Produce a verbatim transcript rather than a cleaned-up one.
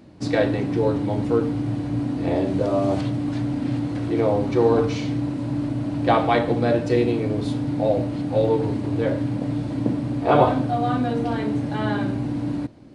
This guy named George Mumford, and uh, you know, George got Michael meditating, and it was all all over from there. Emma. Along those lines. Um,